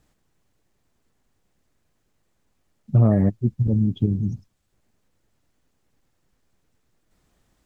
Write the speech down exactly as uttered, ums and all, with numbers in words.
हाँ, वही करनी चाहिए।